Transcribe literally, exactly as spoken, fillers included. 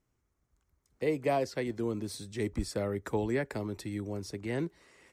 Hey guys, how you doing? This is J P Sarikoliak coming to you once again.